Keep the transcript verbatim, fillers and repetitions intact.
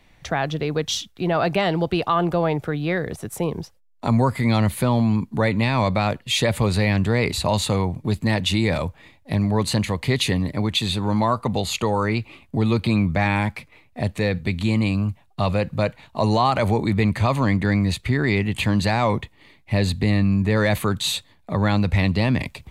tragedy, which, you know, again, will be ongoing for years, it seems. I'm working on a film right now about Chef Jose Andres, also with Nat Geo and World Central Kitchen, which is a remarkable story. We're looking back at the beginning of it, but a lot of what we've been covering during this period, it turns out, has been their efforts around the pandemic.